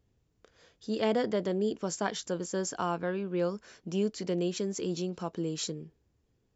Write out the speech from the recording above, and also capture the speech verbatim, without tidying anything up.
He added that the need for such services are very real due to the nation's ageing population